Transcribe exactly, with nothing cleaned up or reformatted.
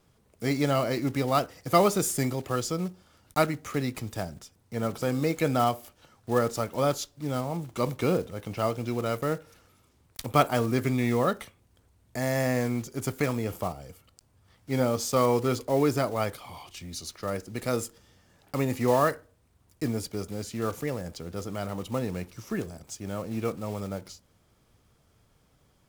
You know, it would be a lot. If I was a single person, I'd be pretty content, you know, because I make enough where it's like, oh, that's, you know, I'm I'm good. I can travel, I can do whatever. But I live in New York, and it's a family of five, you know, so there's always that like, oh, Jesus Christ. Because, I mean, if you are in this business, you're a freelancer. It doesn't matter how much money you make, you freelance, you know, and you don't know when the next